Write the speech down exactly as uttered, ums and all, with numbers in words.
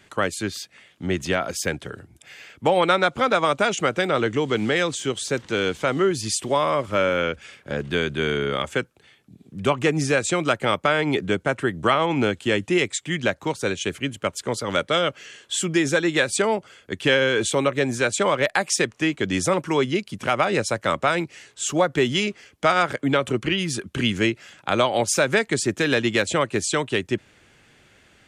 Crisis Media Center. Bon, on en apprend davantage ce matin dans le Globe and Mail sur cette euh, fameuse histoire euh, de, de, en fait, d'organisation de la campagne de Patrick Brown qui a été exclu de la course à la chefferie du Parti conservateur sous des allégations que son organisation aurait accepté que des employés qui travaillent à sa campagne soient payés par une entreprise privée. Alors, on savait que c'était l'allégation en question qui a été